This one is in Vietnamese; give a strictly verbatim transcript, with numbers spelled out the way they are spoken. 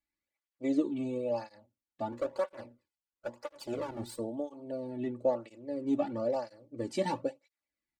Ví dụ như là toán cao cấp này, hoặc thậm chí là một số môn, ơ, liên quan đến, ơ, như bạn nói là về triết học ấy.